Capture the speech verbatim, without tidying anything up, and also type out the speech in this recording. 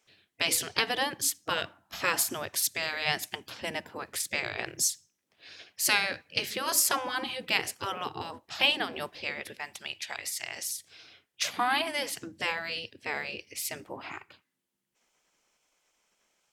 based on evidence, but personal experience and clinical experience. So if you're someone who gets a lot of pain on your period with endometriosis, try this very, very simple hack.